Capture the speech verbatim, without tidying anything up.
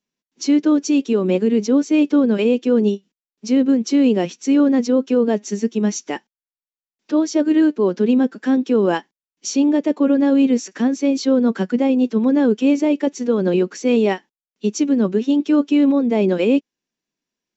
中東地域をめぐる情勢等の影響に、十分注意が必要な状況が続きました。当社グループを取り巻く環境は、新型コロナウイルス感染症の拡大に伴う経済活動の抑制や、一部の部品供給問題の影響